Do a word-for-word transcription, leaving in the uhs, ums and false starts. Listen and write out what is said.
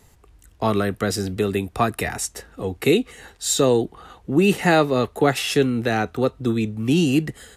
Online Presence Building Podcast. Okay, so we have a question that what do we need